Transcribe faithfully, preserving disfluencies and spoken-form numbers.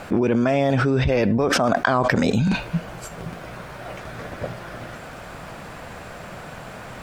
with a man who had books on alchemy.